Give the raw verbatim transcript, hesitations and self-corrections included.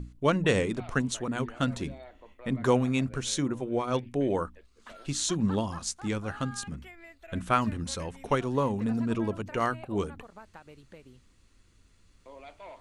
One day the prince went out hunting, and going in pursuit of a wild boar, he soon lost the other huntsmen, and found himself quite alone in the middle of a dark wood.